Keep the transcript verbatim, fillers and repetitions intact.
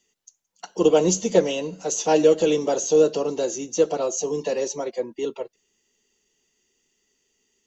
Urbanísticament, es fa allò que l'inversor de torn desitja per al seu interès mercantil particular.